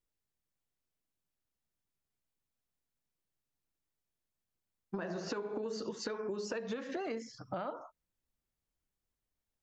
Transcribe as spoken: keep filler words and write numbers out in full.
Mas o seu curso, o seu curso é difícil, hã?